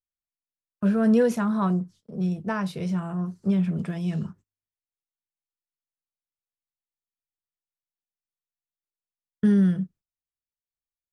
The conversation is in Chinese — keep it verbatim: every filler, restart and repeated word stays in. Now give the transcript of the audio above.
我说你有想好你大学想要念什么专业吗？嗯